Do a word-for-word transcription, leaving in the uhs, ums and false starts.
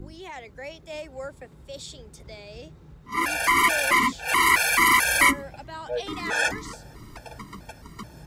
We had a great day worth of fishing today. We fished for about eight hours.